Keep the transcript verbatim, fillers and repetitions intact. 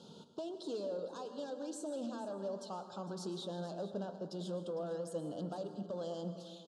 Thank you. I, you know, I recently had a Real Talk conversation. I opened up the digital doors and invited people in.